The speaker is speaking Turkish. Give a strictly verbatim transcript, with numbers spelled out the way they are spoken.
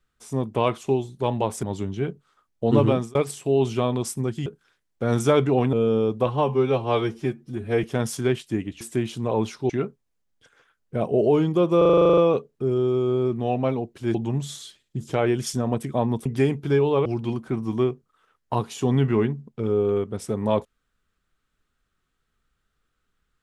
aslında Dark Souls'dan bahsettim az önce. Hı Ona hı. benzer Souls janrasındaki benzer bir oyun. Ee, daha böyle hareketli hack and slash diye geçiyor. PlayStation'da alışık oluyor. Ya o oyunda da e, normal o play olduğumuz hikayeli sinematik anlatım gameplay olarak vurdulu kırdılı aksiyonlu bir oyun. Ee, mesela